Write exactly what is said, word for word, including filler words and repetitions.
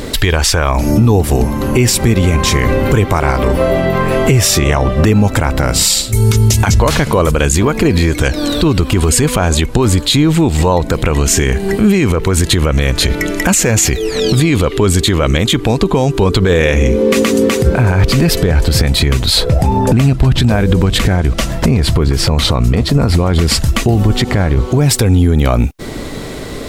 Inspiração, novo, experiente, preparado. Esse é o Democratas. A Coca-Cola Brasil acredita. Tudo que você faz de positivo volta para você. Viva positivamente. Acesse viva positivamente ponto com ponto br. A arte desperta os sentidos. Linha Portinari do Boticário. Em exposição somente nas lojas O Boticário. Western Union.